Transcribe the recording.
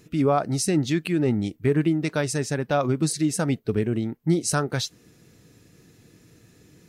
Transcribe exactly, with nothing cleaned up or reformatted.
ピー はにせんじゅうきゅうねんにベルリンで開催された ウェブスリー サミットベルリンに参加し